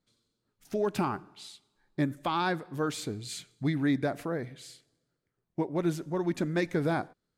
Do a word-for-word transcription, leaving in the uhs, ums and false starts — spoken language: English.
Four times in five verses, we read that phrase. What, what is, what are we to make of that?